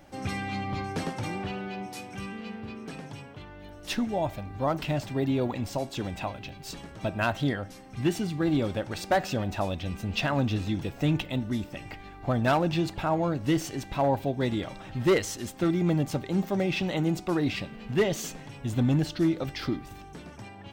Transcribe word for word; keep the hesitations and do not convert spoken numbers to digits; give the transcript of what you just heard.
Too often, broadcast radio insults your intelligence, but not here. This is radio that respects your intelligence and challenges you to think and rethink. Where knowledge is power, this is powerful radio. This is thirty minutes of information and inspiration. This is the Ministry of Truth.